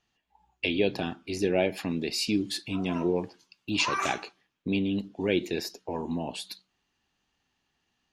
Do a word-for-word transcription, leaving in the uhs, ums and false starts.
Eyota is derived from the Sioux Indian word "Ishatak", meaning "greatest" or "most".